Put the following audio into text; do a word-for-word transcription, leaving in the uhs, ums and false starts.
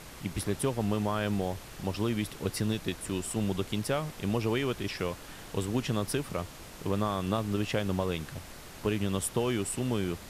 І після цього ми маємо можливість оцінити цю суму до кінця, і може виявити, що озвучена цифра, вона надзвичайно маленька, порівняно з тою сумою,